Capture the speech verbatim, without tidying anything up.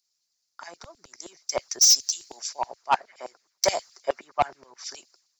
I don't believe that the city will fall apart and that everyone will flip